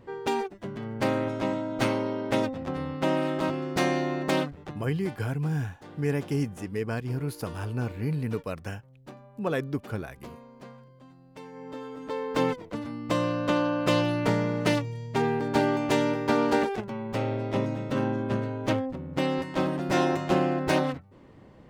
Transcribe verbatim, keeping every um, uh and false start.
मैले घरमा मेरा केही जिम्मेवारीहरू सम्हाल्न ऋण लिनुपर्दा मलाई दुःख लाग्यो।